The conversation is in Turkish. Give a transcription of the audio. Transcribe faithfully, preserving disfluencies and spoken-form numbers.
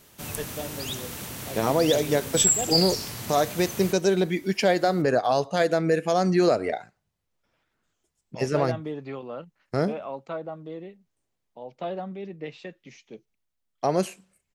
Evet ben de biliyorum. Ya ama ya, yaklaşık ya, onu takip ettiğim kadarıyla bir üç aydan beri, altı aydan beri falan diyorlar ya. Ne altı zaman? aydan beri diyorlar. Ha? Ve altı aydan beri altı aydan beri dehşet düştü. Ama